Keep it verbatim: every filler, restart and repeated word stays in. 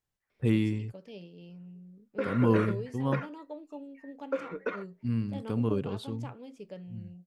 Thì chị Thì có thể, cỡ ừ, mười lối đúng sống không? nó nó cũng không không quan trọng, ừ, Ừ, tức là nó cỡ cũng mười không đổ quá quan xuống. trọng ấy, chỉ cần Ừ.